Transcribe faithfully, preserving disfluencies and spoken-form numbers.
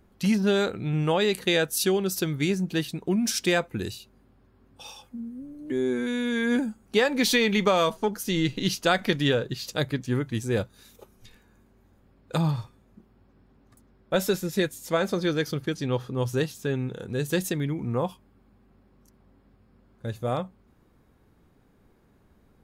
Diese neue Kreation ist im Wesentlichen unsterblich. Oh, nö. Gern geschehen, lieber Fuchsi. Ich danke dir. Ich danke dir wirklich sehr. Oh. Weißt du, es ist jetzt zweiundzwanzig Uhr sechsundvierzig, noch, noch sechzehn, sechzehn Minuten noch. Gleich wahr?